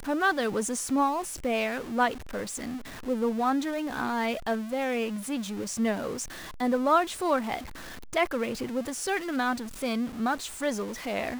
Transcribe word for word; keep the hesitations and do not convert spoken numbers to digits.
Her mother was a small, spare, light person, with a wandering eye, a very exiguous nose, and a large forehead, decorated with a certain amount of thin, much frizzled hair.